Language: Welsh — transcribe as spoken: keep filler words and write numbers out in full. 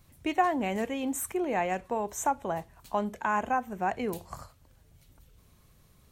Bydd angen yr un sgiliau ar bob safle, ond ar raddfa uwch.